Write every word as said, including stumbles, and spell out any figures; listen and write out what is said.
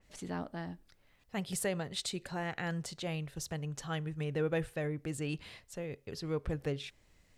is out there. Thank you so much to Claire and to Jane for spending time with me. They were both very busy, so it was a real privilege.